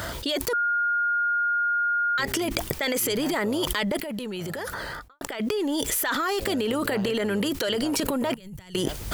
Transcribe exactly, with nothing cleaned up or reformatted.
ఎత్తు అథ్లెట్ తన శరీరాన్ని అడ్డకడ్డీ మీదుగా ఆ కడ్డీని సహాయక నిలువు కడ్డీల నుండి తొలగించకుండా గెంతాలి.